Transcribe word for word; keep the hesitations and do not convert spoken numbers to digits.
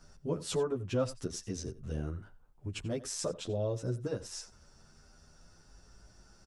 What sort of justice is it, then, which makes such laws as this?